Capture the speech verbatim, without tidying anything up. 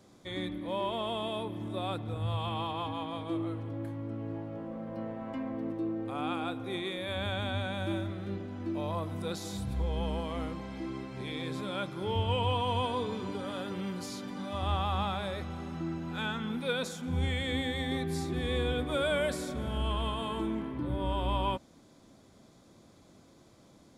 Of the dark at the end of the storm is a golden sky and the sweet silver song.